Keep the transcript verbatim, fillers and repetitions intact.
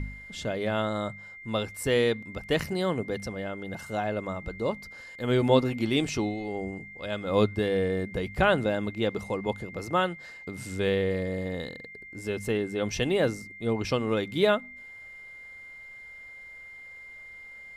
שהיה מרצה בטכניון, הוא בעצם היה מן אחראי על המעבדות. הם היו מאוד רגילים שהוא היה מאוד דייקן, והיה מגיע בכל בוקר בזמן, וזה יוצא, זה יום שני, אז יום ראשון הוא לא הגיע.